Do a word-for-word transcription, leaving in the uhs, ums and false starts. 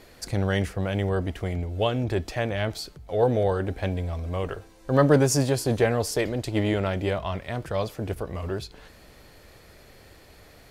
This can range from anywhere between one to ten amps or more depending on the motor. Remember, this is just a general statement to give you an idea on amp draws for different motors.